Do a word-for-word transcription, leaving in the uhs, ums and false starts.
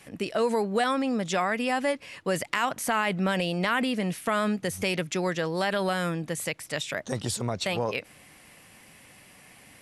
The overwhelming majority of it was outside money, not even from the state of Georgia, let alone the sixth district. Thank you so much. Thank well, you.